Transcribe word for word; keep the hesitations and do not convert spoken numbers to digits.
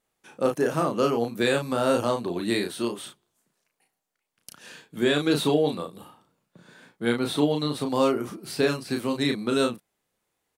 att det handlar om vem är han då, Jesus? Vem är sonen? Vem är sonen som har sänts ifrån himmelen